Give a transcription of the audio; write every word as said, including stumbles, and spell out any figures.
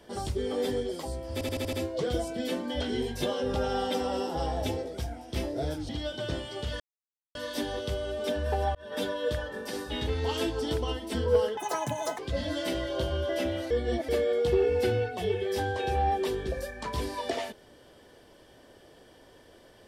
Just give me equal life and mighty, mighty, mighty.